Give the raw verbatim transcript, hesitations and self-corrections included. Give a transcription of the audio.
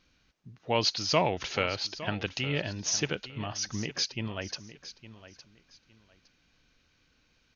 was dissolved first and the deer and civet musk mixed in later.